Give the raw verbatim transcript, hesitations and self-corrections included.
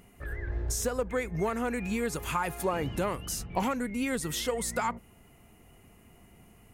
Celebrate one hundred years of high-flying dunks, one hundred years of showstopper